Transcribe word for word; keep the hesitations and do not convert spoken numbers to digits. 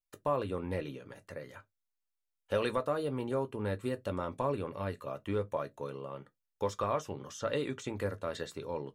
paljon neliömetrejä. He olivat aiemmin joutuneet viettämään paljon aikaa työpaikoillaan, koska asunnossa ei yksinkertaisesti ollut